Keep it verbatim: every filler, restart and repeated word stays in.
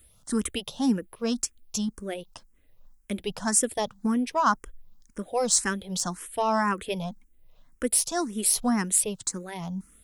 so it became a great deep lake, and because of that one drop, the horse found himself far out in it, but still he swam safe to land.